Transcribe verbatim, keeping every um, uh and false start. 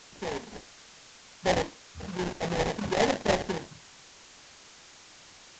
But the, I mean, the other question